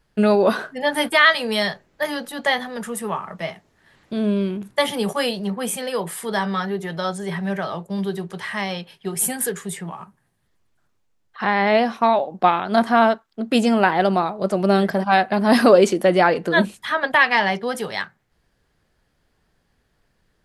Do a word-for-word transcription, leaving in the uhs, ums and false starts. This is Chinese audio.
跟着我。那在家里面，那就就带他们出去玩儿呗。嗯，但是你会你会心里有负担吗？就觉得自己还没有找到工作，就不太有心思出去玩儿。还好吧。那他毕竟来了嘛，我总不能和他让他和我一起在家里蹲。那他们大概来多久呀？